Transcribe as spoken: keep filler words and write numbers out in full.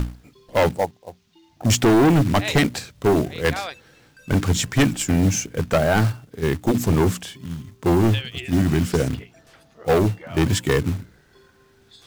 og, og, og stående markant på, at man principielt synes, at der er øh, god fornuft i både at styrke velfærden og lette skatten.